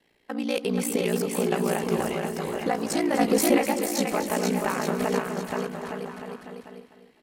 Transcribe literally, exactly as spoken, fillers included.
E misterioso collaboratore. La vicenda di questi ragazzi ci porta lontano, tra le